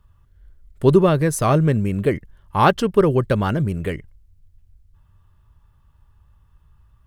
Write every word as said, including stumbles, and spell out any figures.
பொதுவாக சால்மென் மீன்கள் ஆற்றுப்புற ஓட்டமான மீன்கள்.